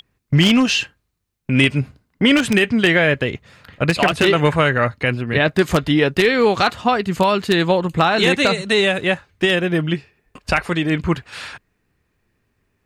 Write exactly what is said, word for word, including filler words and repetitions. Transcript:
minus nitten. Minus nitten ligger jeg i dag. Og det skal jeg fortælle dig, hvorfor jeg gør, ganske mere. Ja, det er fordi, at det er jo ret højt i forhold til, hvor du plejer at ja, ligge det, dig. Det er, ja, det er det nemlig. Tak for dit input.